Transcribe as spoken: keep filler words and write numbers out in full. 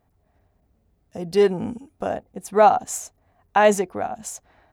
I didn't, but it's Russ. Isaac Russ.